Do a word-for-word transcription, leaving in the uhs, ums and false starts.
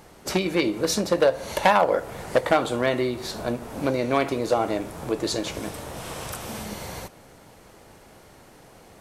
T V. Listen to the power that comes when Randy's, when the anointing is on him with this instrument.